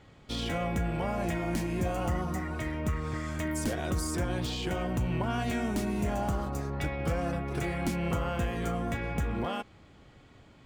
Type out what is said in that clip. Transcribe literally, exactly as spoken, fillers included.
Що маю я, це все, що маю я, тебе тримаю.